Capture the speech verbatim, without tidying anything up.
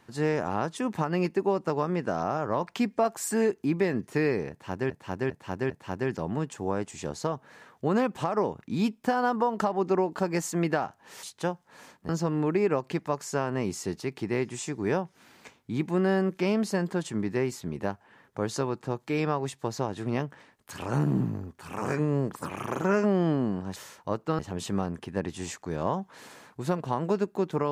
어제 아주 반응이 뜨거웠다고 합니다. 럭키박스 이벤트 다들 다들 다들 다들 너무 좋아해 주셔서 오늘 바로 이 탄 한번 가보도록 하겠습니다. 아시죠? 선물이 럭키박스 안에 있을지 기대해 주시고요. 이 부는 게임센터 준비되어 있습니다. 벌써부터 게임하고 싶어서 아주 그냥 드릉 드릉 드릉 어떤 잠시만 기다려 주시고요. 우선 광고 듣고 돌아오